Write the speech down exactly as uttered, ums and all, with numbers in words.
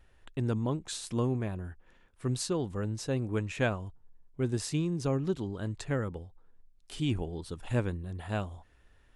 in the monk's slow manner, from silver and sanguine shell, where the scenes are little and terrible, keyholes of heaven and hell.